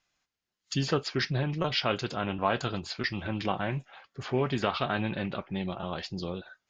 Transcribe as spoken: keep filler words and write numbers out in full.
Dieser Zwischenhändler schaltet einen weiteren Zwischenhändler ein, bevor die Sache einen Endabnehmer erreichen soll.